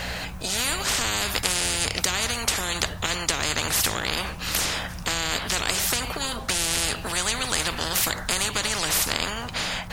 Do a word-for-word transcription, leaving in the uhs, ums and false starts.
You have a dieting turned undieting story uh, that I think will be really relatable for anybody listening.